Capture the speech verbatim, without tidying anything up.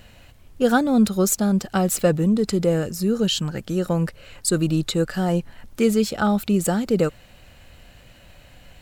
Iran und Russland als Verbündete der syrischen Regierung sowie die Türkei, die sich auf die Seite der